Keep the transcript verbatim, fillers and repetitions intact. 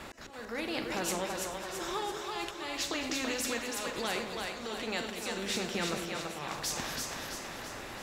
color gradient puzzle. Oh, I can actually do this with, with like, like looking at the solution key on the, on the box.